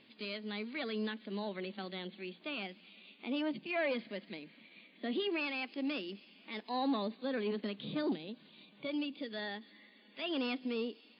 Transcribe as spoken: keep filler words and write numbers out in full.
stairs, and I really knocked him over, and he fell down three stairs. And he was furious with me. So he ran after me and almost literally was going to kill me, pinned me to the thing and asked me